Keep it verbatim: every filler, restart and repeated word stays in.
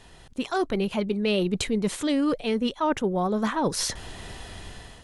The opening had been made between the flue and the outer wall of the house.